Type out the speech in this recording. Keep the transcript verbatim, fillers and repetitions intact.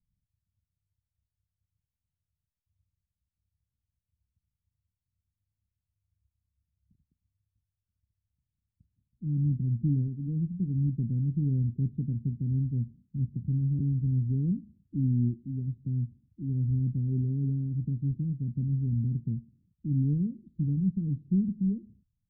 Ah, no, tranquilo. Yo es pequeñito, podemos ir en coche perfectamente. Nos cogemos a alguien que nos lleve y, y ya está. Y nos mueva por ahí. Luego ya las otras islas ya podemos ir en barco. Y luego, si vamos al sur, tío,